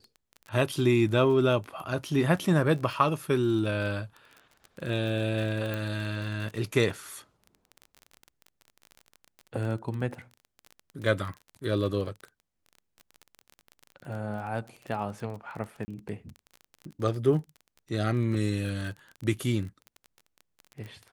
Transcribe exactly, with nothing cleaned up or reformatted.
هات لي دولة بح... هات لي هات لي نبات بحرف ال آه... الكاف. آه كمثرى. جدع. يلا دورك. آه عاد لي عاصمة بحرف الب. برضو يا عمي، آه، بكين. قشطة.